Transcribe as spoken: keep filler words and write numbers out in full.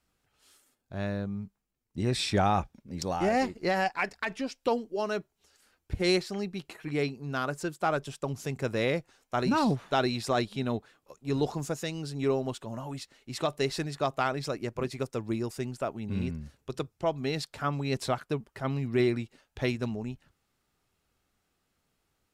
Um, he is sharp. He's like yeah, yeah. I I just don't want to personally be creating narratives that I just don't think are there. That he's no. that he's like, you know, you're looking for things and you're almost going, oh, he's he's got this and he's got that. And he's like, yeah, but has he got the real things that we need? Mm. But the problem is, can we attract them? Can we really pay the money?